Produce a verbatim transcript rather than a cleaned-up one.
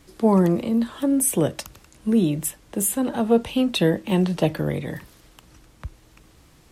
Born in Hunslet, Leeds, the son of a painter and a decorator.